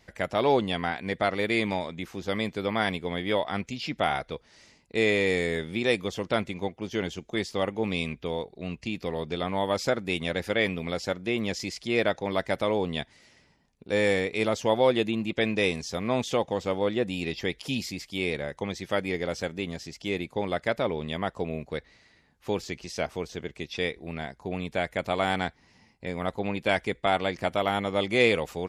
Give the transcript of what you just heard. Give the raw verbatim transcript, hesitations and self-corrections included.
Catalogna, ma ne parleremo diffusamente domani, come vi ho anticipato. Eh, vi leggo soltanto in conclusione su questo argomento un titolo della Nuova Sardegna: referendum, la Sardegna si schiera con la Catalogna eh, e la sua voglia di indipendenza. Non so cosa voglia dire, cioè chi si schiera, come si fa a dire che la Sardegna si schieri con la Catalogna, ma comunque forse chissà, forse perché c'è una comunità catalana, eh, una comunità che parla il catalano ad Alghero, forse